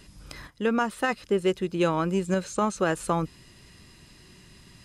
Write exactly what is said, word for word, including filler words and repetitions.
Le massacre des étudiants en mille neuf cent soixante.